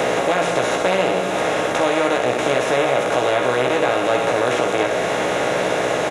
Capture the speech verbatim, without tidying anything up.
West of Spain, Toyota and P S A have collaborated on light commercial vehicles.